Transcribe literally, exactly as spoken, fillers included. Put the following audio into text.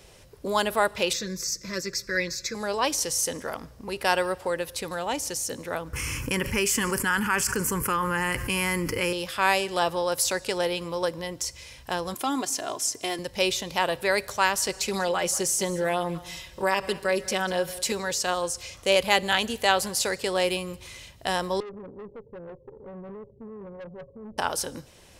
One of our patients has experienced tumor lysis syndrome. We got a report of tumor lysis syndrome in a patient with non-Hodgkin's lymphoma and a high level of circulating malignant uh, lymphoma cells. And the patient had a very classic tumor lysis syndrome, rapid breakdown of tumor cells. They had had ninety thousand circulating uh, malignant lymphocytes, and the next year they had ten thousand.